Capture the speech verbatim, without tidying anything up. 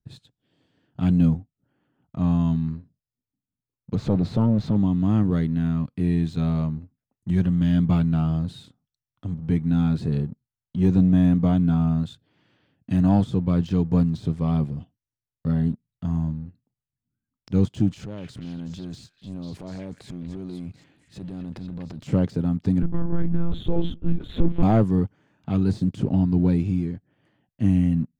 I knew. Um, but so the song that's on my mind right now is um, You're the Man by Nas. I'm a big Nas head. You're the Man by Nas. And also by Joe Budden, Survivor. Right? Um, those two tracks, man, are just, you know, if I had to really sit down and think about the tracks that I'm thinking about right now, so Survivor, I listened to on the way here. And